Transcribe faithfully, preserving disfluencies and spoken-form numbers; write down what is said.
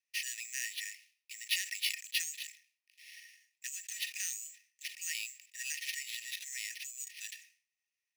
serving manager in the championship of Charlton. Now when Chris Powell was playing in the latter stage of his career for Watford,